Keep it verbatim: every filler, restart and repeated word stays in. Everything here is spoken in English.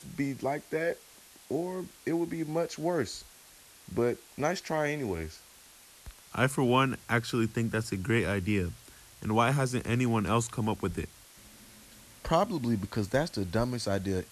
be like that, or it would be much worse. But nice try anyways. I, for one, actually think that's a great idea. And why hasn't anyone else come up with it? Probably because that's the dumbest idea